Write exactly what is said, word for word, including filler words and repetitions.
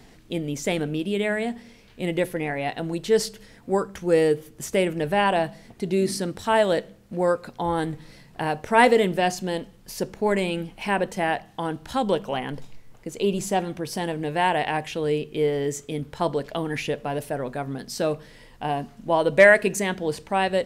in the same immediate area in a different area. And we just worked with the state of Nevada to do some pilot work on uh, private investment supporting habitat on public land, because eighty-seven percent of Nevada actually is in public ownership by the federal government. So uh, while the Barrick example is private,